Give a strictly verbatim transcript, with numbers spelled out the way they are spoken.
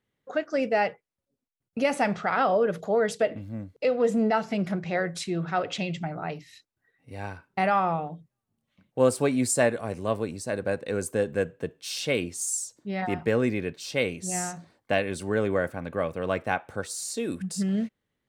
quickly that, yes, I'm proud, of course, but mm-hmm. it was nothing compared to how it changed my life. Yeah. At all. Well, it's what you said. Oh, I love what you said about it was the the the chase, yeah. the ability to chase. Yeah. That is really where I found the growth, or like that pursuit. Mm-hmm.